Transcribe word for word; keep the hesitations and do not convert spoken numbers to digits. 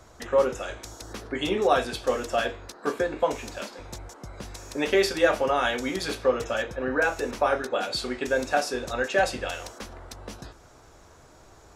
Prototype. We can utilize this prototype for fit and function testing. In the case of the F one i, we use this prototype and we wrapped it in fiberglass so we could then test it on our chassis dyno.